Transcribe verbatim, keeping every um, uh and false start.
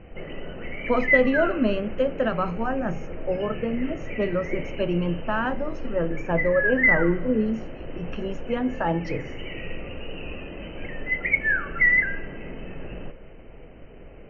Posteriormente trabajó a las órdenes de los experimentados realizadores Raúl Ruiz y Cristian Sánchez.